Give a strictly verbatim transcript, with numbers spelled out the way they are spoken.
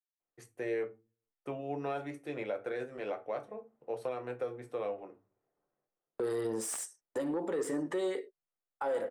Este, ¿tú no has visto ni la tres ni la cuatro o solamente has visto la uno? Pues tengo presente, a ver,